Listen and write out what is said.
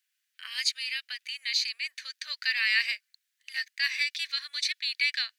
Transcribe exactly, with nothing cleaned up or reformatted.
आज मेरा पति नशे में धुत होकर आया है। लगता है कि वह मुझे पीटेगा।